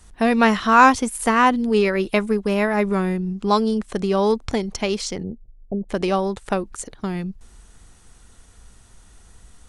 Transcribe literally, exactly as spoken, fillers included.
Oh, my heart is sad and weary everywhere I roam, longing for the old plantation and for the old folks at home.